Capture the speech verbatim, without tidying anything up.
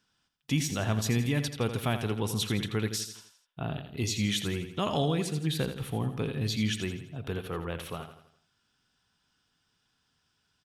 decent. I haven't seen it yet, but the fact that it wasn't screened to critics uh, is usually, not always, as we've said before, but is usually a bit of a red flag.